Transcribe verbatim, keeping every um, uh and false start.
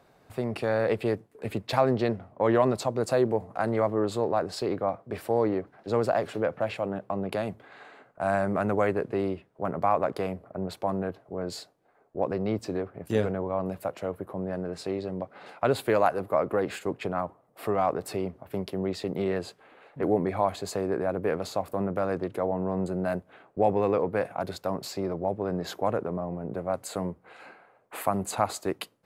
I think uh, if, you, if you're challenging or you're on the top of the table and you have a result like the City got before you, there's always that extra bit of pressure on the, on the game. Um, and the way that they went about that game and responded was what they need to do if yeah. they're going to go and lift that trophy come the end of the season. But I just feel like they've got a great structure now throughout the team. I think in recent years, it wouldn't be harsh to say that they had a bit of a soft underbelly. They'd go on runs and then wobble a little bit. I just don't see the wobble in this squad at the moment. They've had some fantastic